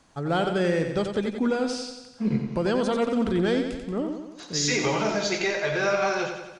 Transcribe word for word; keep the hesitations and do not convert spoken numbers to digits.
Hablar de dos películas. Podríamos hablar de un remake, ¿no? Sí, vamos a hacer, sí que en vez de hablar de